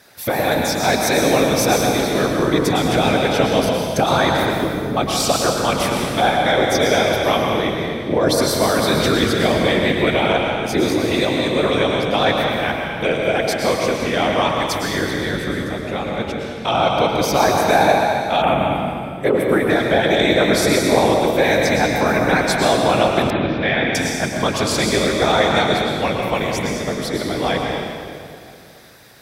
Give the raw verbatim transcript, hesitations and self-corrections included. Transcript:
fans. I'd say the one in the seventies where Rudy Tomjanovich almost died from much sucker punch from the back. I would say that was probably worse as far as injuries go, maybe, but uh, he was he only literally almost died from that. The, the ex-coach of the uh, Rockets for years and years, Rudy Tomjanovich. Uh, but besides that, um, it was pretty damn bad. Yeah, you never see him brawl with the fans. He had Vernon Maxwell run up into the fans and punch a singular guy, and that was one of the funniest things I've ever seen in my life.